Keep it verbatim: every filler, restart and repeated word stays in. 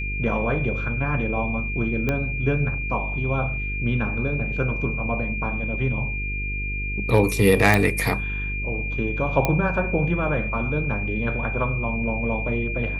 เดี๋ยวไว้เดี๋ยวครั้งหน้าเดี๋ยวเรามาคุยกันเรื่องเรื่องหนังต่อพี่ว่ามีหนังเรื่องไหนสนุกสุดเอามาแบ่งปันกันนะพี่เนาะโอเคได้เลยครับโอเคก็ขอบคุณมากครับพี่พงษ์ที่มาแบ่งปันเรื่องหนังดีไงผมอาจจะลองลองลองลองไปไปหา